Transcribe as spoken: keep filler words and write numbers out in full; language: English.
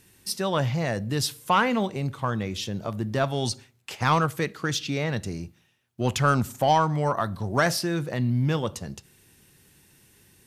Still ahead, this final incarnation of the devil's counterfeit Christianity will turn far more aggressive and militant